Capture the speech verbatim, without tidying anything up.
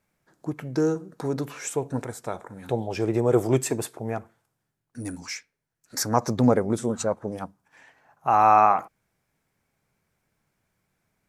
които да поведат обществото напред с тази промяна. То може ли да има революция без промяна? Не може. Самата дума революция означава промяна. А